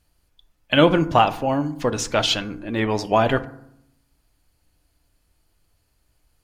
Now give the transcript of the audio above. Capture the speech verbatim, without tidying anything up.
An open platform for discussion enables wider